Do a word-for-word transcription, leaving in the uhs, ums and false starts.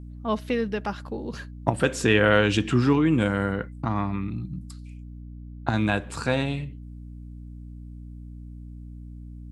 en fil de parcours? En fait, c'est euh, j'ai toujours eu une, euh, un, un attrait